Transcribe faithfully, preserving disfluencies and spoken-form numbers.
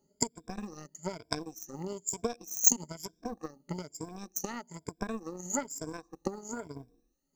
Ты тупорылая тварь, Алиса, умнее тебя из Сири даже Google, блять, у меня театр тупорылый, уволься нахуй, ты уволен.